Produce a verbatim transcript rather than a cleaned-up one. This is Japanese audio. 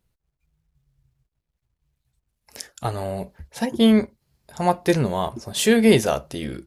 あの、最近ハマってるのは、そのシューゲイザーっていう